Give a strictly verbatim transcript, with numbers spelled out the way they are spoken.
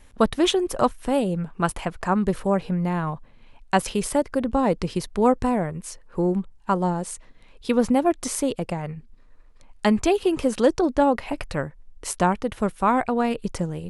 What visions of fame must have come before him now, as he said goodbye to his poor parents, whom, alas, he was never to see again, and taking his little dog Hector, started for far-away Italy.